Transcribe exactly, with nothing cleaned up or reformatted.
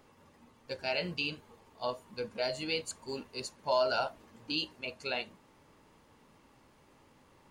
The current Dean of the Graduate School is Paula D. McLean.